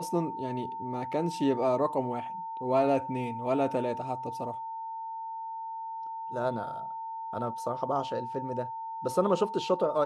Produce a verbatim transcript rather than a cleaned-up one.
اصلا يعني ما كانش يبقى رقم واحد ولا اتنين ولا تلاتة حتى بصراحة. لا انا انا بصراحه بعشق الفيلم ده، بس انا ما شفتش شاطر